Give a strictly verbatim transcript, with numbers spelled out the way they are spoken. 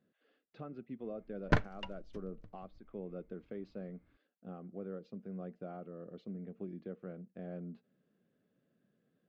tons of people out there that have that sort of obstacle that they're facing, um, whether it's something like that or, or something completely different. And